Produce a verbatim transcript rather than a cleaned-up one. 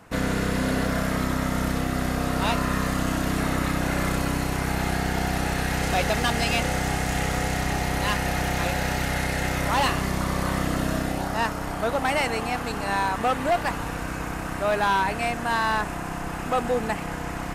bảy chấm năm thôi anh em nha. Quá đã nha. Với con máy này thì anh em mình bơm nước này, rồi là anh em bơm bùn này,